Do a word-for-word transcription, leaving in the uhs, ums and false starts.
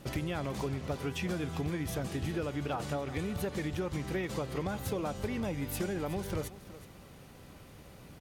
Pignano, con il patrocinio del comune di Sant'Egidio alla Vibrata, organizza per i giorni tre e quattro marzo la prima edizione della mostra